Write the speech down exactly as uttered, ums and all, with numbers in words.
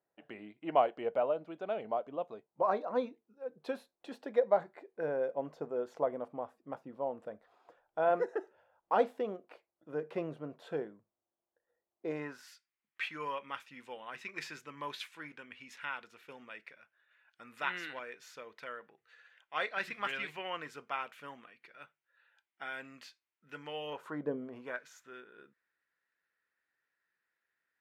be he might be a bellend. We don't know. He might be lovely. But I, I just just to get back uh, onto the slagging off Matthew, Matthew Vaughn thing. Um, I think that Kingsman two is pure Matthew Vaughn. I think this is the most freedom he's had as a filmmaker, and that's mm. why it's so terrible. I, I think Matthew really? Vaughn is a bad filmmaker, and the more freedom he gets, the